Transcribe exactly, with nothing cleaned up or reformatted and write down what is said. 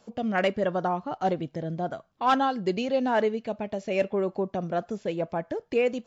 கூட்டம் நடைபெறுவதாக அறிவித்திருந்தது. ஆனால் திடீரென அறிவிக்கப்பட்ட செயற்குழு கூட்டம் ரத்து செய்யப்பட்டு தேதி